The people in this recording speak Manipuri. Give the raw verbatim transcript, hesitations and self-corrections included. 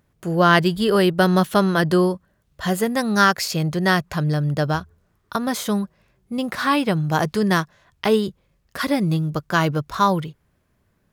ꯄꯨꯋꯥꯔꯤꯒꯤ ꯑꯣꯏꯕ ꯃꯐꯝ ꯑꯗꯨ ꯐꯖꯅ ꯉꯥꯛꯁꯦꯟꯗꯨꯅ ꯊꯝꯂꯝꯗꯕ ꯑꯃꯁꯨꯡ ꯅꯤꯡꯈꯥꯏꯔꯝꯕ ꯑꯗꯨꯅ ꯑꯩ ꯈꯔ ꯅꯤꯡꯕ ꯀꯥꯏꯕ ꯐꯥꯎꯔꯤ ꯫